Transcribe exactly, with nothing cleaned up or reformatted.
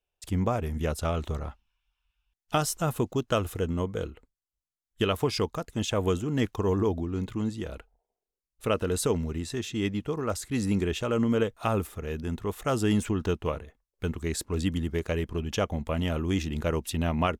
schimbare în viața altora. Asta a făcut Alfred Nobel. El a fost șocat când și-a văzut necrologul într-un ziar. Fratele său murise și editorul a scris din greșeală numele Alfred într-o frază insultătoare, pentru că explozibilii pe care îi producea compania lui și din care obținea mari